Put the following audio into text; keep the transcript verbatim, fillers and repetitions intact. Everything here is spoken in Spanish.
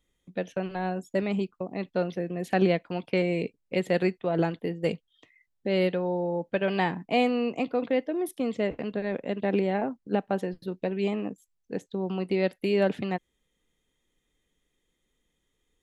personas de México, entonces me salía como que ese ritual antes de, pero, pero nada, en, en concreto mis quince en, re- en realidad la pasé súper bien, es- estuvo muy divertido al final.